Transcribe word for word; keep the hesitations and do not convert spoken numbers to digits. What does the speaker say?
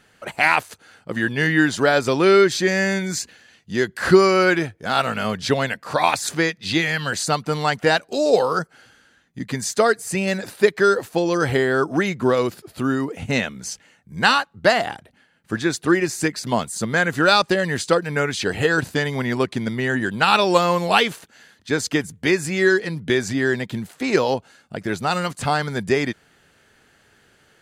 half of your New Year's resolutions. You could, I don't know, join a CrossFit gym or something like that. Or you can start seeing thicker, fuller hair regrowth through Hims. Not bad for just three to six months. So, men, if you're out there and you're starting to notice your hair thinning when you look in the mirror, you're not alone. Life just gets busier and busier, and it can feel like there's not enough time in the day to